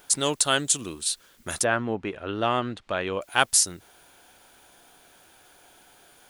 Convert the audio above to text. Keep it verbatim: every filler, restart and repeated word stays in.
There's no time to lose. Madame will be alarmed by your absence.